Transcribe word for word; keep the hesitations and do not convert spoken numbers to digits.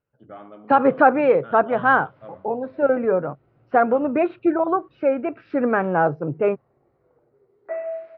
gibi anlamında. Tabii tabii, ha, tabii ha. Tamam. Onu söylüyorum. Sen bunu beş kiloluk şeyde pişirmen lazım.